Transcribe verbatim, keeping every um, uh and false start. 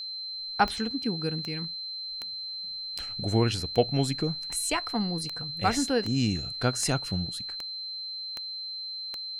Абсолютно ти го гарантирам. Говориш за поп музика? Всякаква музика. Важното е... Е, как всякаква музика?